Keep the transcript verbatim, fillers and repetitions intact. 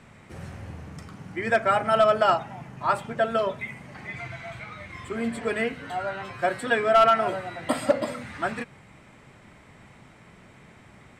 వివిధ కారణాల వల్ల హాస్పిటల్లో చూయించుకొని ఖర్చుల వివరాలను మంత్రి